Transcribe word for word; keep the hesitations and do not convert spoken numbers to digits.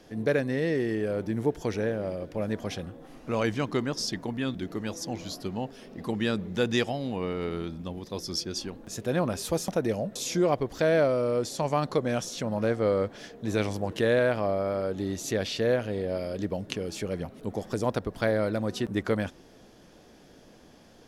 Une belle année et euh, des nouveaux projets euh, pour l'année prochaine. Alors Evian Commerce, c'est combien de commerçants justement et combien d'adhérents euh, dans votre association ? Cette année, on a soixante adhérents sur à peu près euh, cent vingt commerces si on enlève euh, les agences bancaires, euh, les C H R et euh, les banques euh, sur Evian. Donc on représente à peu près euh, la moitié des commerces.